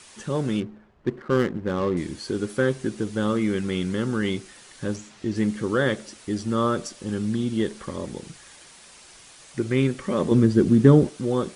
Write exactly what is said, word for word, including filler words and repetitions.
tell me the current value. So the fact that the value in main memory has is incorrect is not an immediate problem. The main problem is that we don't want